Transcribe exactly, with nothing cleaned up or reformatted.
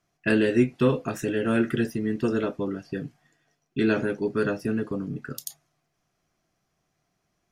El edicto aceleró el crecimiento de la población y la recuperación económica.